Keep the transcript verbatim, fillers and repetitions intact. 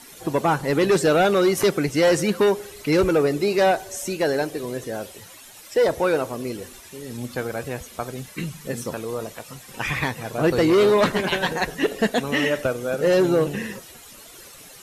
Tu papá, Evelio Serrano, dice: felicidades, hijo, que Dios me lo bendiga, siga adelante con ese arte. Sí, hay apoyo en la familia. Sí, muchas gracias, padre. Eso. Un saludo a la casa. Ahorita llego. No me voy a tardar. Eso.